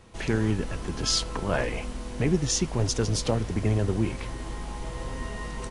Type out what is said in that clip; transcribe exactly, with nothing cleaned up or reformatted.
period at the display. Maybe the sequence doesn't start at the beginning of the week.